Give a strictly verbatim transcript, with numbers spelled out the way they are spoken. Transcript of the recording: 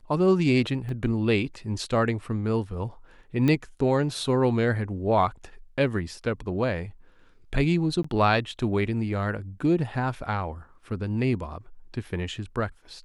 Although the agent had been late in starting from Millville, and Nick Thorne's sorrel mare had walked every step of the way, Peggy was obliged to wait in the yard a good half hour for the nabob to finish his breakfast.